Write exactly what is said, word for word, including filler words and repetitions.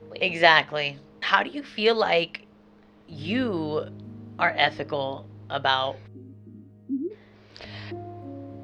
Exactly. How do you feel like you are ethical about